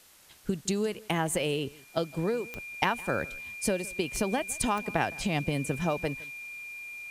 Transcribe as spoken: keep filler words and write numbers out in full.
who do it as a, a group effort, so to speak. So let's talk about Champions of Hope. And